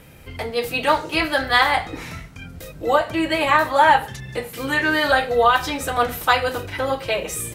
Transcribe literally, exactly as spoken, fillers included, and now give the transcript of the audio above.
And if you don't give them that, what do they have left? It's literally like watching someone fight with a pillowcase.